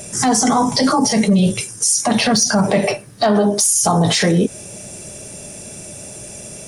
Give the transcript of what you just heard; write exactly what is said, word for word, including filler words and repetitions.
As an optical technique, spectroscopic ellipsometry